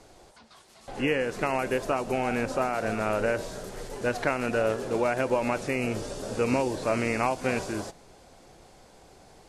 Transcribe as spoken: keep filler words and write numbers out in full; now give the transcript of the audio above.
Yeah, it's kind of like they stopped going inside, and uh, that's that's kind of the, the way I help out my team the most. I mean, offense is